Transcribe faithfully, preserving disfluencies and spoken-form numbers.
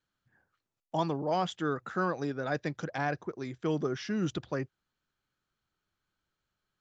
on the roster currently that I think could adequately fill those shoes to play